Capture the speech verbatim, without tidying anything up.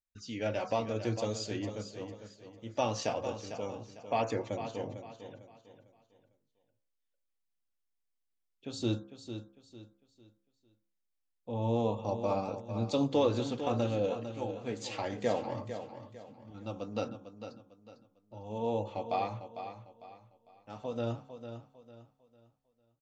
几个两磅的就蒸十一分钟，一磅小的就蒸八九分钟，就是就是就是就是就是哦，好吧，可能蒸多了就是怕那个肉会柴掉嘛，没有那么嫩，那么嫩，那么嫩。哦，好吧，好吧，好吧，好吧。然后呢？然后呢？